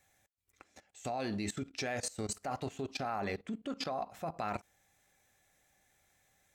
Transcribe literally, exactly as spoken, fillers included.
Soldi, successo, stato sociale, tutto ciò fa parte